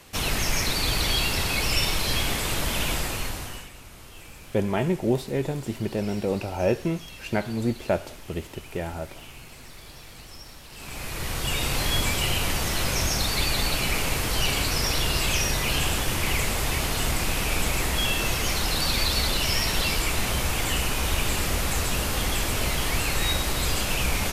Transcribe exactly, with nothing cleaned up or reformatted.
Wenn meine Großeltern sich miteinander unterhalten, schnacken sie platt, berichtet Gerhard.